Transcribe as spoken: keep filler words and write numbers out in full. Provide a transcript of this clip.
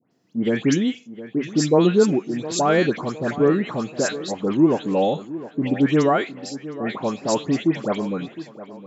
Eventually, its symbolism would inspire the contemporary concept of the rule of law, individual rights, and consultative government.